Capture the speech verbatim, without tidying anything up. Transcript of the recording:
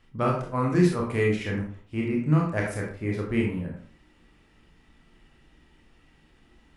But on this occasion he did not accept his opinion.